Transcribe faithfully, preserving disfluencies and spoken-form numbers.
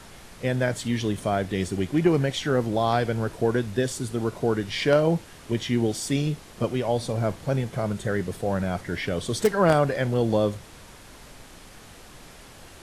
and that's usually five days a week. We do a mixture of live and recorded. This is the recorded show, which you will see, but we also have plenty of commentary before and after show. So stick around, and we'll love